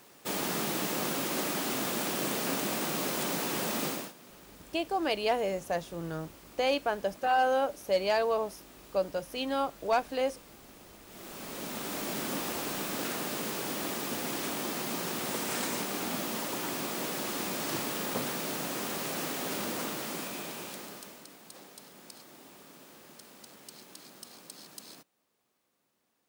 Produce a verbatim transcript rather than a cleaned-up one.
¿Qué comerías de desayuno? Té y pan tostado, cereal, huevos con tocino, waffles.